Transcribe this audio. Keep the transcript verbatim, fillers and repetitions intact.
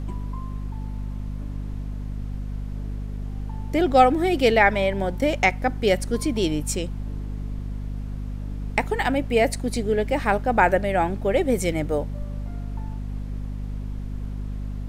তেল গরম হয়ে গেলে আমি এর মধ্যে এক কাপ পেঁয়াজ কুচি দিয়ে দিচ্ছি। এখন আমি পেঁয়াজ কুচিগুলোকে হালকা বাদামি রং করে ভেজে নেব।